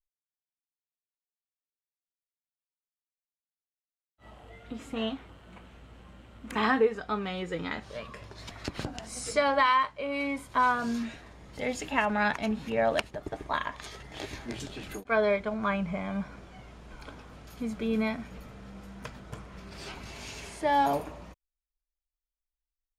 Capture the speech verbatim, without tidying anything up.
You see? That is amazing, I think. So that is, um, there's the camera, and here I'll lift up the flash. Brother, don't mind him. He's being it. So,